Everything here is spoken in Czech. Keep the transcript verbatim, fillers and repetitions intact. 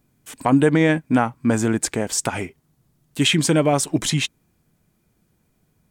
v Pandemie na mezilidské vztahy. Těším se na vás u příští.